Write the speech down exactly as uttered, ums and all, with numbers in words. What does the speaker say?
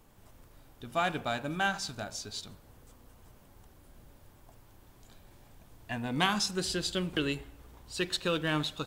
divided by the mass of that system. And the mass of the system, really, six kilograms plus